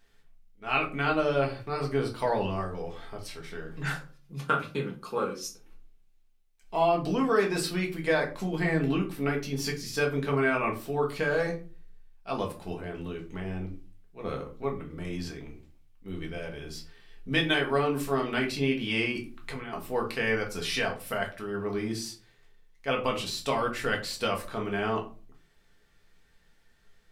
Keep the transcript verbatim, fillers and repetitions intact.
Not not uh not as good as Carl and Argyle, that's for sure. Not even close. On Blu-ray this week, we got Cool Hand Luke from nineteen sixty-seven coming out on four K. I love Cool Hand Luke, man. What a what an amazing movie that is. Midnight Run from nineteen eighty-eight coming out four K. That's a Shout Factory release. Got a bunch of Star Trek stuff coming out.